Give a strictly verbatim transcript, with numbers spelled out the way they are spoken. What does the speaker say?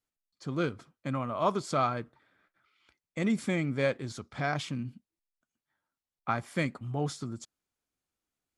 to live. And on the other side, anything that is a passion, I think most of the